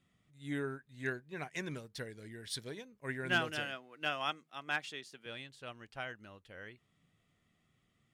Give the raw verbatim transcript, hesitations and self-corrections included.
You're you're you're not in the military though. You're a civilian, or you're in no, the military? No, no, no, no. I'm I'm actually a civilian, so I'm retired military.